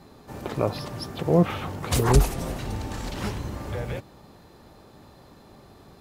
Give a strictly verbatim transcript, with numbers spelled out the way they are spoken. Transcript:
Lasst uns drauf. Okay.